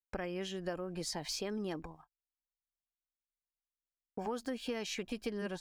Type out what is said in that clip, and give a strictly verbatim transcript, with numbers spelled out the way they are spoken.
Проезжей дороги совсем не было. В воздухе ощутительно